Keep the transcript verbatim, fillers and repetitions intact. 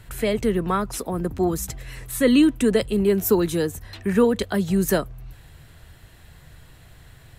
felt remarks on the post. "Salute to the Indian soldiers," wrote a user.